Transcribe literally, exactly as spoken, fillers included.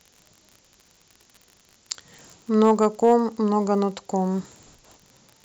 много ком много нот ком